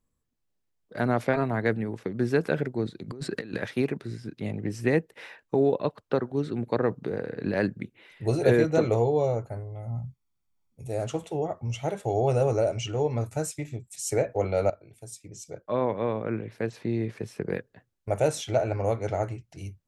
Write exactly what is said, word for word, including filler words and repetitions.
انا فعلا عجبني، وف- بالذات اخر جزء، الجزء الاخير بز... يعني بالذات هو اكتر جزء مقرب آه، لقلبي. الجزء آه، الاخير ده طب. اللي هو كان، ده يعني شفته، هو مش عارف هو هو ده ولا لا، مش اللي هو ما فاز فيه في, في السباق، ولا لا اللي فاز فيه بالسباق؟ اه اه اللي فاز فيه في السباق. ما فازش، لا لما الراجل قعد يت-